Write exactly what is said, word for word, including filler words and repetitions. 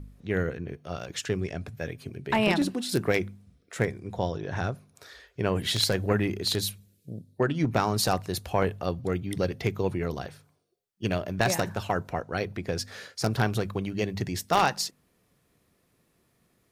you're an uh, extremely empathetic human being, I am. which is which is a great trait and quality to have. You know, it's just like where do you, it's just where do you balance out this part of where you let it take over your life? You know, and that's yeah. like the hard part, right? Because sometimes, like when you get into these thoughts,